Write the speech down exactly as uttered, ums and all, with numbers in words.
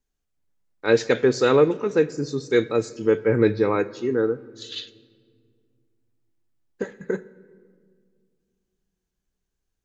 Acho que a pessoa ela não consegue se sustentar se tiver perna de gelatina, né?